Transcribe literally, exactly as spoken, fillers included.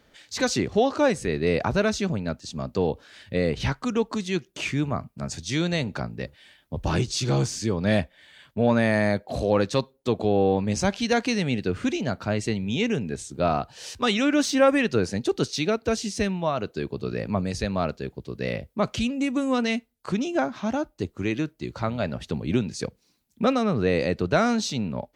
しかし法改正で新しい法になってしまうと、えー、ひゃくろくじゅうきゅうまんなんですよ。じゅうねんかんで、まあ、倍違うっすよね。もうね、これちょっとこう目先だけで見ると不利な改正に見えるんですが、まあいろいろ調べるとですね、ちょっと違った視線もあるということで、まあ目線もあるということで、まあ金利分はね、国が払ってくれるっていう考えの人もいるんですよ。まあなので、えっと、男子の